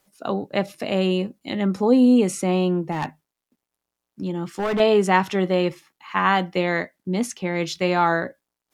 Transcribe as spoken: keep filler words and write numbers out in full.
if a an employee is saying that, you know, four days after they've had their miscarriage, they are